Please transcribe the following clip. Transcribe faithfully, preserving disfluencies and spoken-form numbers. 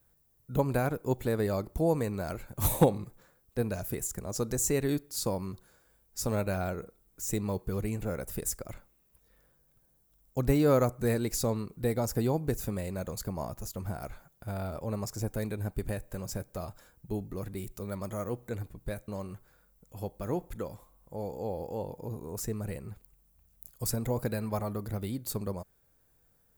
De där upplever jag påminner om den där fisken. Alltså det ser ut som såna där simma upp i urinröret fiskar. Och det gör att det, liksom, det är ganska jobbigt för mig när de ska matas, de här. Uh, och när man ska sätta in den här pipetten och sätta bubblor dit. Och när man drar upp den här pipetten, någon hoppar upp då och, och, och, och, och simmar in. Och sen råkar den vara då gravid som de har.